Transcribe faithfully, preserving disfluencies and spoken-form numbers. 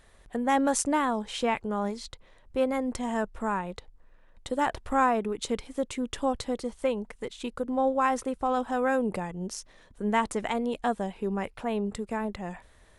And there must now, she acknowledged, be an end to her pride, to that pride which had hitherto taught her to think that she could more wisely follow her own guidance than that of any other who might claim to guide her.